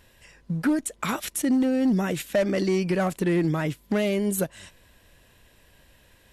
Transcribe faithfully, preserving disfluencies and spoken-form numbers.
Good afternoon, my family. Good afternoon, my friends.